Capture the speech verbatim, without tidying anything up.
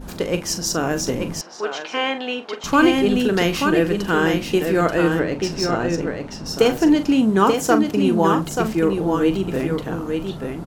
to exercising, which can lead to chronic inflammation over time if you're over exercising. Definitely not something you want if you're already burnt out.